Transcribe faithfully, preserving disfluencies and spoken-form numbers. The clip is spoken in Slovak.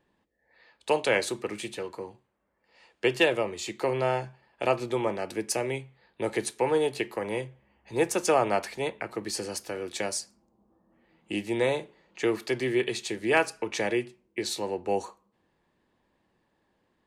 V tomto je aj super učiteľkou. Peťa je veľmi šikovná, rada duma nad vecami, no keď spomeniete kone, hneď sa celá nadchne, ako by sa zastavil čas. Jediné, čo ju vtedy vie ešte viac očariť, je slovo Boh.